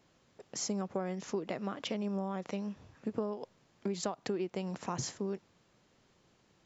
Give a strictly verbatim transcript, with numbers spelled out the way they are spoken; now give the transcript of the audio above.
Singaporean food that much anymore. I think people resort to eating fast food.